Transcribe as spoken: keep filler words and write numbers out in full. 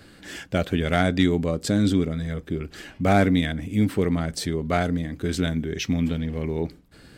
Tehát, hogy a rádióban a cenzúra nélkül bármilyen információ, bármilyen közlendő és mondani való